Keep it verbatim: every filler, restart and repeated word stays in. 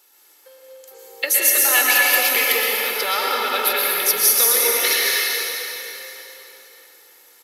Es ist mit einer halben Stunde Verspätung da, bereit für eine Story.